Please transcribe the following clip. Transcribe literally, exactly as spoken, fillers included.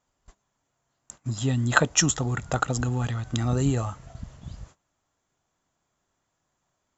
я не хочу с тобой так разговаривать мне надоело